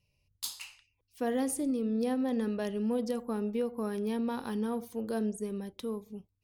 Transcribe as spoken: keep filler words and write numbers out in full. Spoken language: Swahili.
Farasi ni mnyama nambari moja kwa mbio kwa wanyama anaofuga Mzee Matovu.